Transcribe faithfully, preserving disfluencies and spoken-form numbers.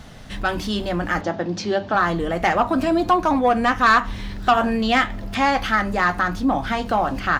บางทีเนี่ยมันอาจจะเป็นเชื้อกลายหรืออะไรแต่ว่าคนไข้ไม่ต้องกังวลนะคะตอนนี้แค่ทานยาตามที่หมอให้ก่อนค่ะ